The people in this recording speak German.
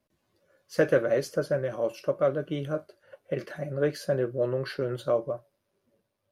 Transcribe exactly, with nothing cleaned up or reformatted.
Seit er weiß, dass er eine Hausstauballergie hat, hält Heinrich seine Wohnung schön sauber.